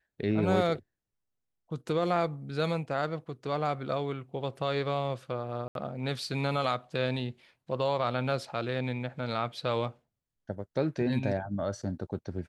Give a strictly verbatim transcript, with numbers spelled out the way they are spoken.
ايه انا هوايتك؟ كنت بلعب زي ما انت عارف، كنت بلعب الاول كرة طايرة، فنفسي ان انا العب تاني. بدور على ناس حاليا ان احنا نلعب سوا. انت بطلت امتى لان يا عم؟ اصلا انت كنت في